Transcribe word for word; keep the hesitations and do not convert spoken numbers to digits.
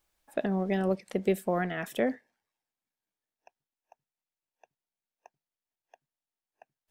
and we're going to look at the before and after.